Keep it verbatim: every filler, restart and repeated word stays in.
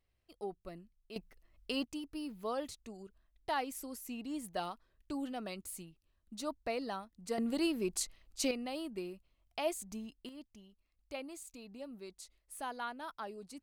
open ਇੱਕ A T P world tour ਢਾਈ ਸੌ ਸੀਰੀਜ਼ ਦਾ ਟੂਰਨਾਮੈਂਟ ਸੀ ਜੋ ਪਹਿਲਾਂ ਜਨਵਰੀ ਵਿੱਚ ਚੇਨਈ ਦੇ S D A T tennis stadium ਵਿੱਚ ਸਾਲਾਨਾ ਆਯੋਜਿਤ